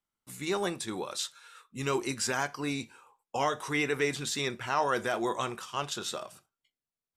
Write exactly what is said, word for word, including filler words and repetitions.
revealing to us, you know, exactly our creative agency and power that we're unconscious of.